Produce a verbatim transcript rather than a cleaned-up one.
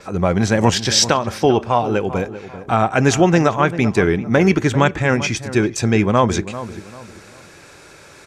at the moment, isn't it? Everyone's just starting to fall apart a little bit. Uh, and there's one thing that I've been doing, mainly because my parents used to do it to me when I was a kid.